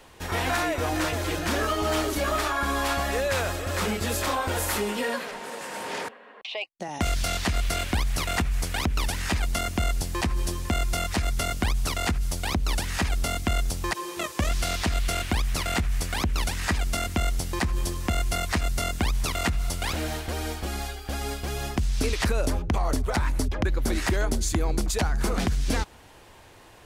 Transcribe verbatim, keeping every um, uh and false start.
We gon' make you lose your mind. Yeah. We just wanna see you shake that. In the club, party rock, looking for your girl, she on my jock, huh? Now